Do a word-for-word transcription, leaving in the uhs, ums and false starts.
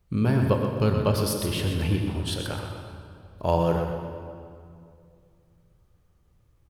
میں وقت پر bus station نہیں پہنچ سکا اور